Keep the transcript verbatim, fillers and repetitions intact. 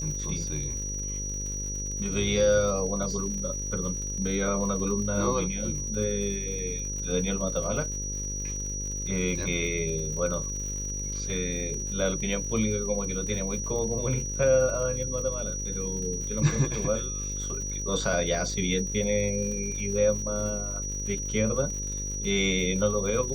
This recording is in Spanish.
Entonces... Sí. Yo veía una columna, perdón, veía una columna no, de opinión el... de, de Daniel Matamala, eh, que, bueno, se, la opinión pública como que lo tiene muy como comunista a Daniel Matamala, pero yo lo encuentro igual, o sea, ya si bien tiene ideas más de izquierda, eh, no lo veo